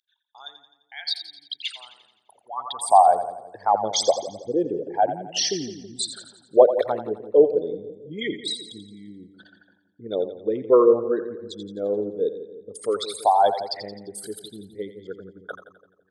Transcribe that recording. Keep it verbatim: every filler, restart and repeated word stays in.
I'm asking you to try and quantify how much thought you put into it. How do you choose what kind of opening you use? Do you, you know, labor over it because you know that the first five to ten to fifteen pages are going to be